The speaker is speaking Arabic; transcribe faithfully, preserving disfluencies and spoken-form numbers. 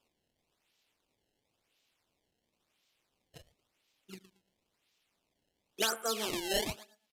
لا طبعا.